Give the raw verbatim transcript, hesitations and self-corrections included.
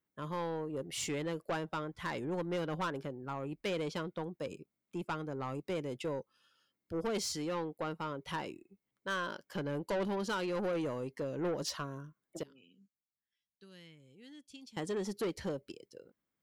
然后有学那个官方泰语，如果没有的话，你可能老一辈的像东北地方的老一辈的就不会使用官方的泰语，那可能沟通上又会有一个落差这样。对，因为这听起来真的是最特别的。